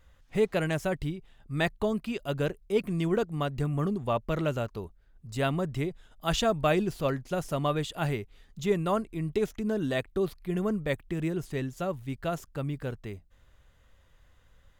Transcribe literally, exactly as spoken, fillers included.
हे करण्यासाठी मॅक्कॉन्की अगर एक निवडक माध्यम म्हणून वापरला जातो, ज्यामध्ये अशा बाइल सॉल्टचा समावेश आहे जे नॉन इंटेस्टिनल लॅक्टोज किण्वन बॅक्टेरियल सेलचा विकास कमी करते.